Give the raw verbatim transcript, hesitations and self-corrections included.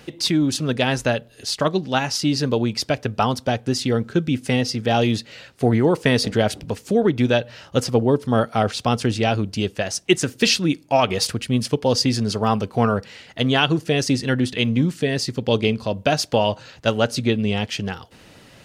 To some of the guys that struggled last season, but we expect to bounce back this year and could be fantasy values for your fantasy drafts. But before we do that, let's have a word from our, our sponsors, Yahoo D F S. It's officially August, which means football season is around the corner, and Yahoo Fantasy has introduced a new fantasy football game called Best Ball that lets you get in the action now.